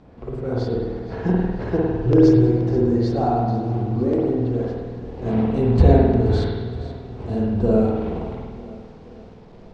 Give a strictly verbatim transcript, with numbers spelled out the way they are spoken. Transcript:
Professor, listening to the sounds of great interest and intentness, and uh,